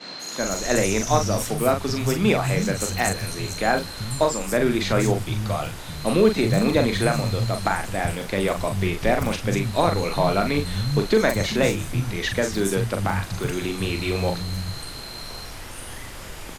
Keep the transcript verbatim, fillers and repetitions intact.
Az elején azzal foglalkozunk, hogy mi a helyzet az ellenzékkel, azon belül is a Jobbikkal. A múlt héten ugyanis lemondott a párt elnöke, Jakab Péter, most pedig arról hallani, hogy tömeges leépítés kezdődött a párt körüli médiumok